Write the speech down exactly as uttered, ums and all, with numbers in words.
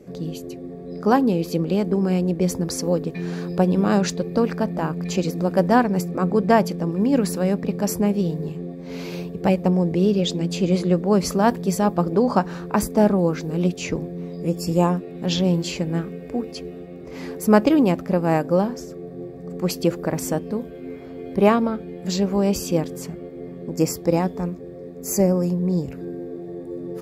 есть. Кланяюсь земле, думая о небесном своде. Понимаю, что только так, через благодарность, могу дать этому миру свое прикосновение. И поэтому бережно, через любовь, сладкий запах духа, осторожно лечу. Ведь я женщина, путь. Смотрю, не открывая глаз, впустив красоту прямо в живое сердце, где спрятан целый мир.